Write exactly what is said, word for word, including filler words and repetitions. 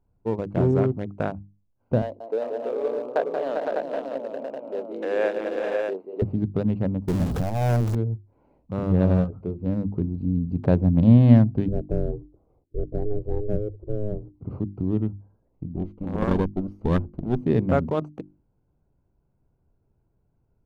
Pô, vai casar, como é que tá? Tá, tô caminhando, caminhando. Já vi, é, já fiz o planejamento da minha casa, já Aham. tô vendo coisa de, de casamento, já tô, já tô planejando aí pro, pro futuro. Se Deus quiser, vai Aham. dar tudo certo. E você, Tá mano? quanto